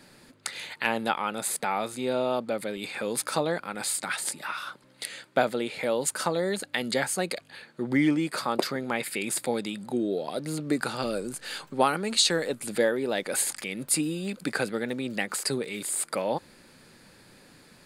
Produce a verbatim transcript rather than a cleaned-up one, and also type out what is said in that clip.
And the Anastasia Beverly Hills color, Anastasia Beverly Hills colors, and just like really contouring my face for the gods, because we want to make sure it's very like a skinty, because we're going to be next to a skull.